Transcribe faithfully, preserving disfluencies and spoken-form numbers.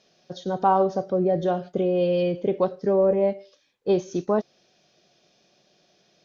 faccio una pausa, poi viaggio altre tre quattro ore e sì, poi